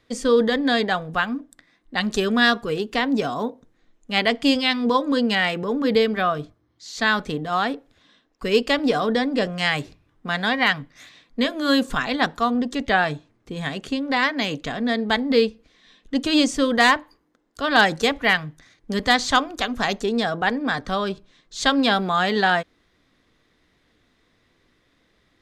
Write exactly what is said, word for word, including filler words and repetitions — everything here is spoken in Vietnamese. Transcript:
Giêsu đến nơi đồng vắng, đặng chịu ma quỷ cám dỗ. Ngài đã kiêng ăn bốn mươi ngày bốn mươi đêm rồi, sau thì đói. Quỷ cám dỗ đến gần Ngài, mà nói rằng, nếu ngươi phải là con Đức Chúa Trời, thì hãy khiến đá này trở nên bánh đi. Đức Chúa Giêsu đáp, có lời chép rằng, người ta sống chẳng phải chỉ nhờ bánh mà thôi, song nhờ mọi lời